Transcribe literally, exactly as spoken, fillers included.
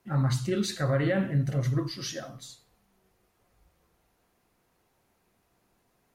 Amb estils que varien entre els grups socials.